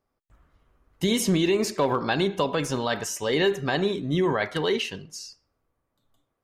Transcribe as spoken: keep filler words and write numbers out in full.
These meetings covered many topics and legislated many new regulations.